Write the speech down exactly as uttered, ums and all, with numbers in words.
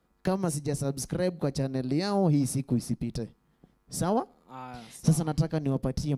Kama sija subscribe kwa channel yao hii siku isipite. Sawa? Ah, sasa nataka niwapatie